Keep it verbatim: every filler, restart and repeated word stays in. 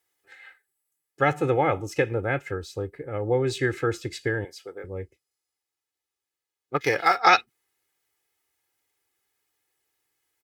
Breath of the Wild. Let's get into that first. Like, uh, what was your first experience with it? Like, Okay, I, I